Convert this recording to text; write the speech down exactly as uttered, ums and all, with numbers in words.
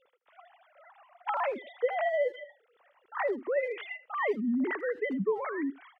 I said, I wish I'd never been born.